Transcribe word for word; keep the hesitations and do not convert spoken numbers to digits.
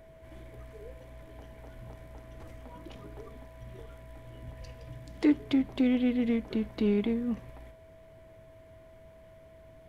Do do do do do do do do.